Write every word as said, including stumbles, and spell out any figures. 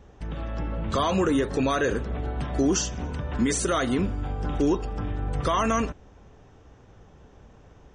காமுடைய குமாரர் கூஷ், மிஸ்ராயிம், பூத், கானான்